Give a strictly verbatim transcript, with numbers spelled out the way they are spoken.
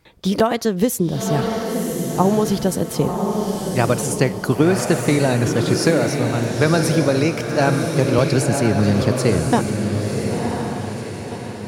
Die Leute wissen das ja. Warum muss ich das erzählen? Ja, aber das ist der größte Fehler eines Regisseurs, wenn man, wenn man sich überlegt, ähm, ja, die Leute wissen es eh, muss ich ja nicht erzählen. Ja.